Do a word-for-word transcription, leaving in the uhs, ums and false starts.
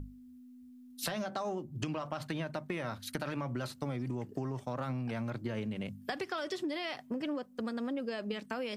Saya nggak tahu jumlah pastinya, tapi ya sekitar lima belas atau maybe dua puluh orang yang ngerjain ini. Tapi kalau itu sebenarnya mungkin buat teman-teman juga biar tahu ya,